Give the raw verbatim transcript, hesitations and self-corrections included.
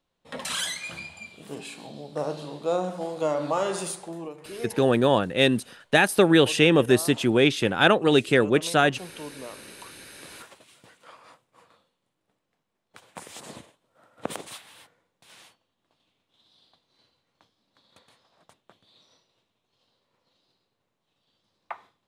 It's going on, and that's the real shame of this situation. I don't really care which side.